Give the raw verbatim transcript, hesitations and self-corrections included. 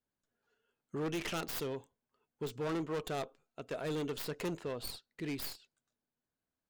Rodi Kratso was born and brought up at the island of Zakynthos, Greece.